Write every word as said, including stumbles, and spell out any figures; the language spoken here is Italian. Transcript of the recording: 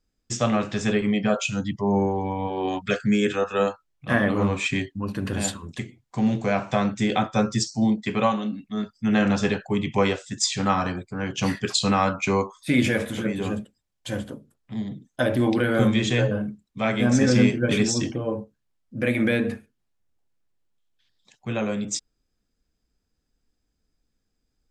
Ci stanno altre serie che mi piacciono, tipo Black Mirror, la, Eh, la quello conosci? molto Eh, interessante. che comunque ha tanti, ha tanti spunti, però non, non- non è una serie a cui ti puoi affezionare, perché non è che c'è un personaggio, Sì, certo, certo, capito? certo, certo. Mm. Eh, tipo pure Tu invece, eh, eh, a me Vikings, ad esempio sì, piace diresti? molto Breaking Bad. Quella l'ho iniziata